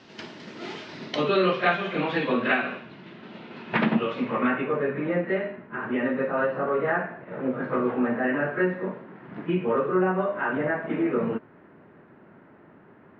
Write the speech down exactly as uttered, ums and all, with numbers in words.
Otro de los casos que hemos encontrado. Los informáticos del cliente habían empezado a desarrollar un gestor documental en Alfresco y, por otro lado, habían adquirido